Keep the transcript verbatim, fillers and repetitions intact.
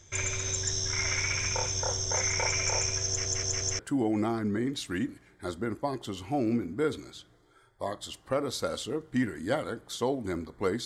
two oh nine Main Street has been Fox's home and business. Fox's predecessor, Peter Yaddick, sold him the place